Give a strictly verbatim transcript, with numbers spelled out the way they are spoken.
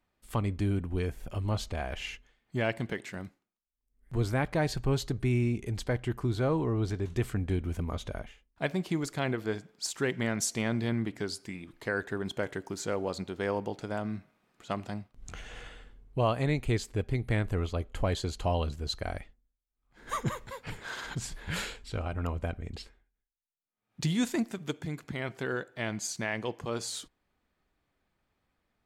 funny dude with a mustache. Yeah, I can picture him. Was that guy supposed to be Inspector Clouseau, or was it a different dude with a mustache? I think he was kind of a straight man stand-in because the character of Inspector Clouseau wasn't available to them or something. Well, in any case, the Pink Panther was like twice as tall as this guy. So I don't know what that means. Do you think that the Pink Panther and Snagglepuss